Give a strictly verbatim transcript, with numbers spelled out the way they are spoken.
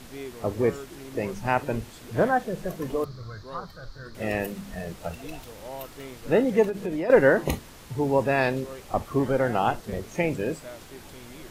of which things happen, then I can simply go to the word processor and, and touch it. Then you give it to the editor, who will then approve it or not, make changes.